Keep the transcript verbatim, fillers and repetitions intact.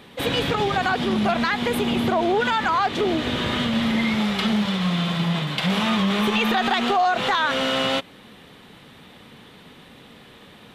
Sinistro uno, no giù, tornante sinistro uno, no giù. Sinistra tre corta.